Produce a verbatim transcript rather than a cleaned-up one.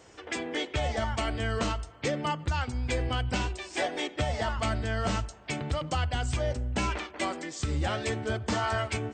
Me day up on the rock. Them a plan, them a talk. Say me day up on the rock. Nobody sweat that. Cause me see a little car.